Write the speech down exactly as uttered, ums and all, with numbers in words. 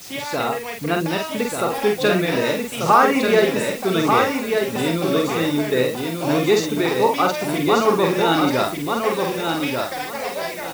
ನನ್ನ Netflix subscription ಮೇಲೆ ಭಾರಿ ರಿಯಾಯಿತಿ ಸಿಕ್ತು ನನಗೆ. ಏನು ಯೋಚನೆ ಇಲ್ಲದೆ ನನಗೆ ಎಷ್ಟು ಬೇಕೋ ಅಷ್ಟು ಸಿನಿಮಾ ನೋಡಬಹುದು ನಾನೀಗ ಸಿನಿಮಾ ನೋಡಬಹುದು ನಾನೀಗ